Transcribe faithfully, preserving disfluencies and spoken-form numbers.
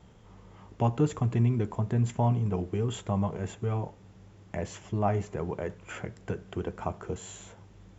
Bottles containing the contents found in the whale's stomach as well as flies that were attracted to the carcass.